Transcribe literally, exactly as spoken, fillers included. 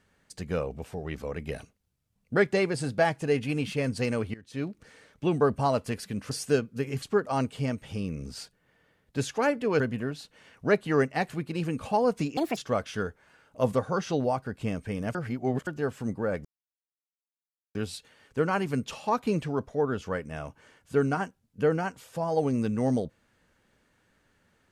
to go before we vote again. Rick Davis is back today. Jeannie Sheehan Zaino here too. Bloomberg Politics controls the, the expert on campaigns. Describe to contributors, Rick, you're an ex. We could even call it the infrastructure of the Herschel Walker campaign. After he, well, we heard there from Greg. There's, they're not even talking to reporters right now. They're not. They're not following the normal